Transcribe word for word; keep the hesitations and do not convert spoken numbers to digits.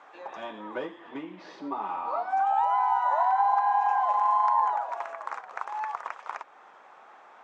and make me smile.